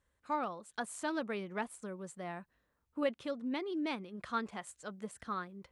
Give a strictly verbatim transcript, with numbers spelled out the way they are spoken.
Karls, a celebrated wrestler, was there, who had killed many men in contests of this kind.